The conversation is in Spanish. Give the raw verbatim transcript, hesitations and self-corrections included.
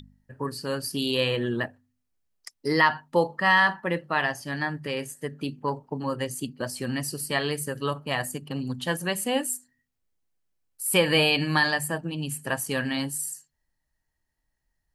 recursos y el, la poca preparación ante este tipo como de situaciones sociales es lo que hace que muchas veces se den malas administraciones